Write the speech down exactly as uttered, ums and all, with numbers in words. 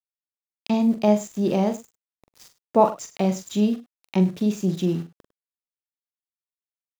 N S C S, Sports S G and P C G.